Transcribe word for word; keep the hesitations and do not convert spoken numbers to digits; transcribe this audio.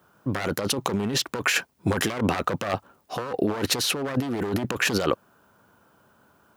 भारताचो कम्युनिस्ट पक्ष म्हटल्यार भाकपा हो वर्चस्ववादी विरोधी पक्ष जालो.